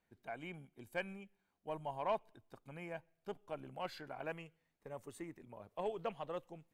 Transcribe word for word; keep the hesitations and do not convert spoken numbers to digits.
التعليم الفني والمهارات التقنية طبقا للمؤشر العالمي تنافسية المواهب. اهو قدام حضراتكم